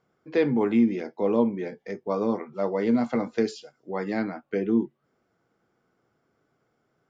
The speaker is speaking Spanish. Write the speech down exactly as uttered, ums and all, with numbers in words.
En Bolivia, Colombia, Ecuador, la Guayana Francesa, Guayana, Perú.